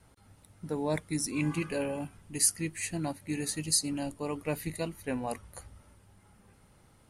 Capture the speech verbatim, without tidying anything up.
The work is indeed a description of curiosities in a chorographical framework.